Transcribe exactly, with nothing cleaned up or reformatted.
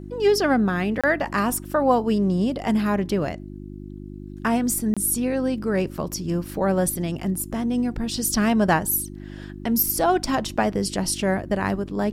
and use a reminder to ask for what we need and how to do it. I am sincerely grateful to you for listening and spending your precious time with us. I'm so touched by this gesture that I would like